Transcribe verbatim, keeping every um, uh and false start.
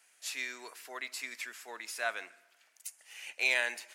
two forty-two through forty-seven. And